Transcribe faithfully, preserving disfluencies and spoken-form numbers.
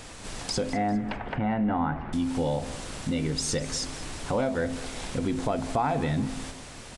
So n cannot equal negative six. However, if we plug five in,